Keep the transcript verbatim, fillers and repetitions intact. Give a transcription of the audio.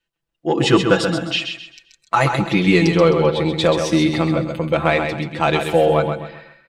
What was your best match? I could really enjoy watching Chelsea come back from behind to beat Cardiff four one.